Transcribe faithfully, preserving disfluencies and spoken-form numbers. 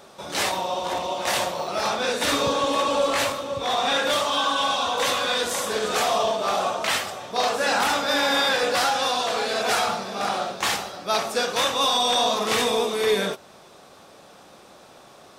وقت قمار رومیه